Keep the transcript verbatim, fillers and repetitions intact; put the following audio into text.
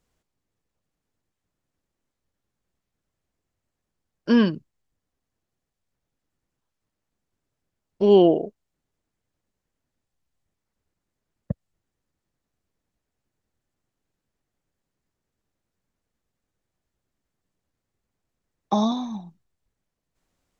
嗯，哦，哦，